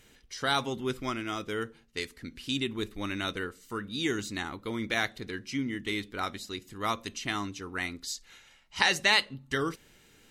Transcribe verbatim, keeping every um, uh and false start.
traveled with one another. They've competed with one another for years now, going back to their junior days, but obviously throughout the challenger ranks. Has that dearth